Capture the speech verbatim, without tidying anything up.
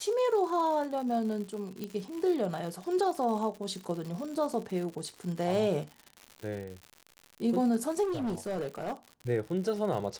취미로 하려면은 좀 이게 힘들려나요? 그래서 혼자서 하고 싶거든요. 혼자서 배우고 아, 싶은데 네. 이거는 선생님이 혼자. 있어야 될까요? 네, 혼자서는 아마